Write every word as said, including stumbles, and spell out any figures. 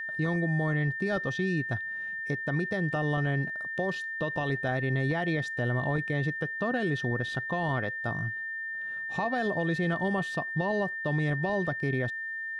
jonkunmoinen tieto siitä, että miten tällainen post-totalitäärinen järjestelmä oikein sitten todellisuudessa kaadetaan. Havel oli siinä omassa vallattomien valtakirjassa